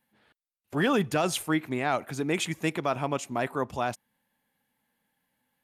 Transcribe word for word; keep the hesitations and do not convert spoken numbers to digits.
really does freak me out because it makes you think about how much microplastic